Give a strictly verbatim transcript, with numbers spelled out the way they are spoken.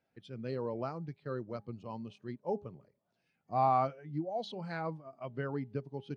and they are allowed to carry weapons on the street openly. Uh, you also have a very difficult situation.